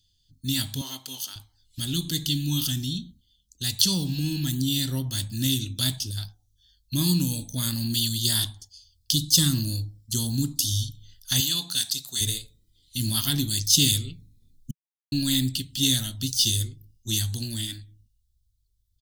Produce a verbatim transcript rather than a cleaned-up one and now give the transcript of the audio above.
ni apokapoka malupe ki mwaka ni laco mo manyere Robert Neil Butler ma ono kwano miyo yat ki cango jo muti ayoka ti kwede I mwaka libe acel ngwen ki pyera abicel wi abongwen.